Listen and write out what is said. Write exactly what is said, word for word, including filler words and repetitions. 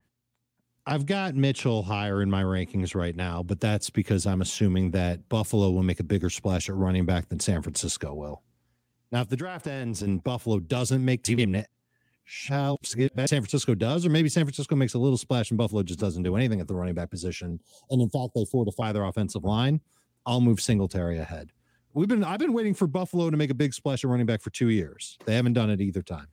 I've got Mitchell higher in my rankings right now, but that's because I'm assuming that Buffalo will make a bigger splash at running back than San Francisco will. Now, if the draft ends and Buffalo doesn't make team, shall San Francisco does, or maybe San Francisco makes a little splash and Buffalo just doesn't do anything at the running back position, and in fact they fortify their offensive line, I'll move Singletary ahead. We've been I've been waiting for Buffalo to make a big splash at running back for two years. They haven't done it either time.